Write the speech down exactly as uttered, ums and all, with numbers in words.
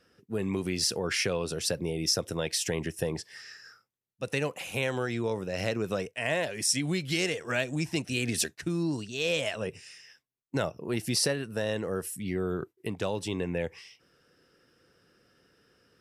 when movies or shows are set in the eighties, something like Stranger Things. But they don't hammer you over the head with like, ah, see, we get it, right? We think the eighties are cool. Yeah. Like, no, if you said it then, or if you're indulging in there,